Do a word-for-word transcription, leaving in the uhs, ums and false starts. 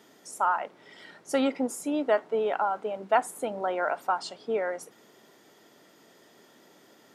side. So you can see that the, uh, the investing layer of fascia here is